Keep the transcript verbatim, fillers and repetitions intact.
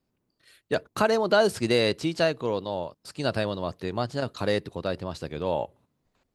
いや、カレーも大好きで、小さい頃の好きな食べ物もあって、間違いなくカレーって答えてましたけど、